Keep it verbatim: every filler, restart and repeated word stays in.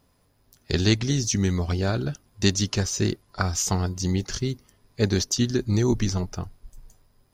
L'église du mémorial, dédicacée à saint Dimitri, est de style néo-byzantin.